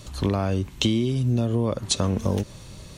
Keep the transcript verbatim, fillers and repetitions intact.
Laiti na ruah cang a um.